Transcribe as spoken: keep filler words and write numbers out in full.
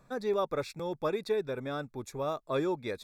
જેવા પ્રશ્નો પરિચય દરમિયાન પૂછવા અયોગ્ય છે.